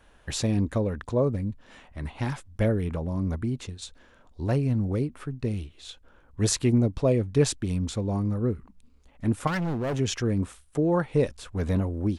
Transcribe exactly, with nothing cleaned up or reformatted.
Their sand-colored clothing, and half buried along the beaches, lay in wait for days, risking the play of disc beams along the route, and finally registering four hits within a week.